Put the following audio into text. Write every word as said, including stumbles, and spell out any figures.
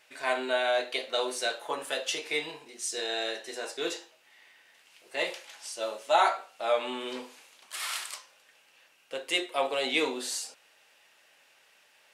You can uh, get those uh, corn-fed chicken. It's uh, just as good. Okay, so that um, the dip I'm gonna use.